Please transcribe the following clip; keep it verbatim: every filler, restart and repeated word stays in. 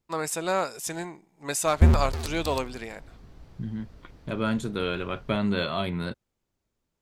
mesela senin mesafeni arttırıyor da olabilir yani. Hı hı. Ya bence de öyle. Bak ben de aynı